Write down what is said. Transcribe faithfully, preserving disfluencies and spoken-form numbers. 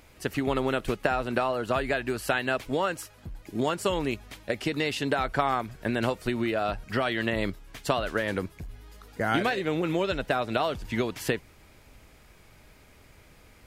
So if you want to win up to one thousand dollars, all you got to do is sign up once, once only, at kid nation dot com, and then hopefully we uh, draw your name. It's all at random. Got you it. Might even win more than one thousand dollars if you go with the safe.